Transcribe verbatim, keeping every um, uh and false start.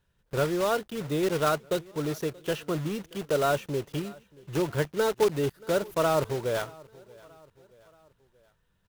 रविवार की देर रात तक पुलिस एक चश्मदीद की तलाश में थी, जो घटना को देखकर फरार हो गया।